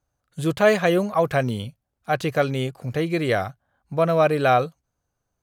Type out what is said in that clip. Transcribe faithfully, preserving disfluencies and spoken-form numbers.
जुथाइ हायुं आवथानि आथिखालनि खुंथाइगिरिया बनवारीलाल